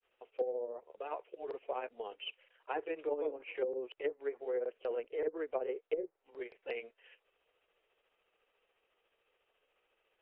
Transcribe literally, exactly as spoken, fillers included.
for about four to five months. I've been going on shows everywhere, telling everybody everything.